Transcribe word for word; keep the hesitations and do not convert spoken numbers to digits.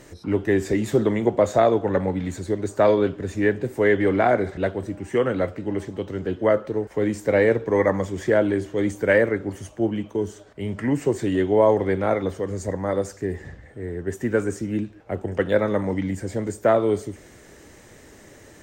Lo que se hizo el domingo pasado con la movilización de Estado del presidente fue violar la Constitución, el artículo ciento treinta y cuatro, fue distraer programas sociales, fue distraer recursos públicos e incluso se llegó a ordenar a las Fuerzas Armadas que, eh, vestidas de civil, acompañaran la movilización de Estado. Eso